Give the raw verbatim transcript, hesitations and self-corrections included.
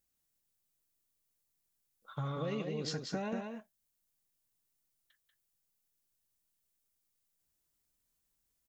हाँ भाई, हो सकता है।